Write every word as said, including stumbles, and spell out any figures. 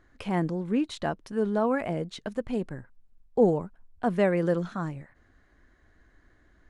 Candle reached up to the lower edge of the paper, or a very little higher.